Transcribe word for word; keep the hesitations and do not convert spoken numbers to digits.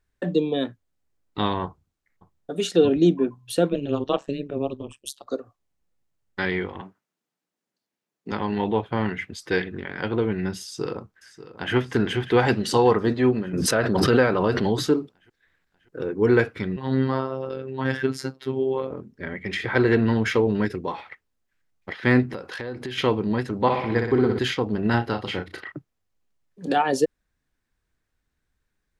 حد ما. اه. مفيش غير ليبيا، بسبب ان الاوضاع في ليبيا برضه مش مستقره. ايوه. لا الموضوع فعلا مش مستاهل يعني اغلب الناس. انا شفت شفت واحد مصور فيديو من ساعة ما طلع لغاية ما وصل. آه، بيقول لك ان هم المية خلصت و يعني ما كانش في حل غير ان هم يشربوا من مية البحر. عارفين انت تخيل تشرب من مية البحر اللي هي كل ما تشرب منها تعطش اكتر. ده عذاب.